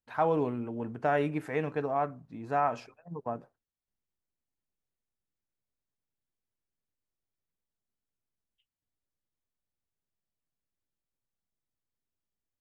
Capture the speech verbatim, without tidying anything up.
اتحول وال- والبتاع يجي في عينه كده وقعد يزعق شويه وبعد.